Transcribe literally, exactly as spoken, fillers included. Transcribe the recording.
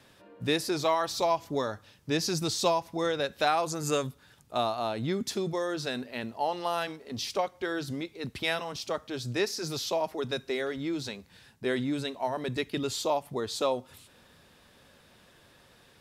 This is our software. This is the software that thousands of uh, uh, YouTubers and, and online instructors, piano instructors, this is the software that they are using. They're using our Meticulous software. So